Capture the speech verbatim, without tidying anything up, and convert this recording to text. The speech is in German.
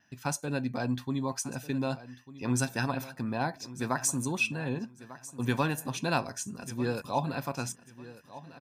Fassbender, die beiden Tonyboxen-Erfinder, die haben gesagt, wir haben einfach gemerkt, wir wachsen so schnell und wir wollen jetzt noch schneller wachsen. Also wir brauchen einfach das